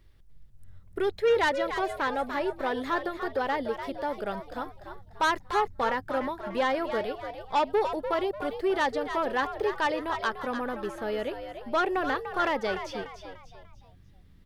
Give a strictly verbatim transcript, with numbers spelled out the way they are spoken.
ପୃଥ୍ୱୀରାଜଙ୍କ ସାନ ଭାଇ ପ୍ରହ୍ଲାଦଙ୍କ ଦ୍ୱାରା ଲିଖିତ ଗ୍ରନ୍ଥ ପାର୍ଥ ପରାକ୍ରମ ବ୍ୟାୟୋଗରେ ଅବୁ ଉପରେ ପୃଥ୍ୱୀରାଜଙ୍କ ରାତ୍ରିକାଳୀନ ଆକ୍ରମଣ ବିଷୟରେ ବର୍ଣ୍ଣନା କରାଯାଇଛି ।